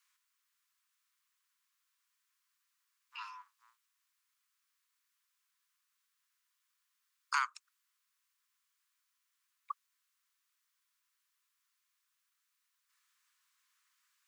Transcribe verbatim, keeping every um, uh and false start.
อืมครับ